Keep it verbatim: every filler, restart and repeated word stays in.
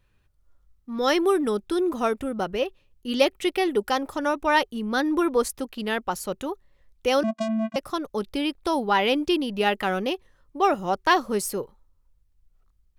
মই মোৰ নতুন ঘৰটোৰ বাবে ইলেক্ট্ৰিকেল দোকানখনৰ পৰা ইমানবোৰ বস্তু কিনাৰ পাছতো তেওঁলোকে মোক এখন অতিৰিক্ত ৱাৰেণ্টি নিদিয়াৰ কাৰণে বৰ হতাশ হৈছোঁ।